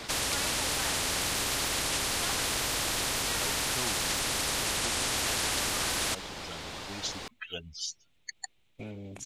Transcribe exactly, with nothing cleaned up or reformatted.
Begrenzt.